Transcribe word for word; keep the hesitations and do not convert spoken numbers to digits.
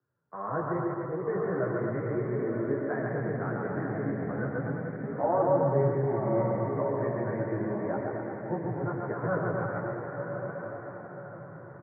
آج ایک چھوٹے سے لڑکے نے پیسے نکالنے میں میری مدد کی اور میرے لیے چاکلیٹ خریدنے دیا. وہ کتنا پیارا لگا.